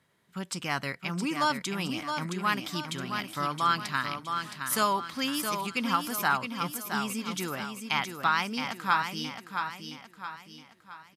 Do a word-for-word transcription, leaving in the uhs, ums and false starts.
put together, put and together, we love doing and we it, love and we want to keep doing it for a long time. So please, so if you can help us out, it's easy to do it at buy me a coffee.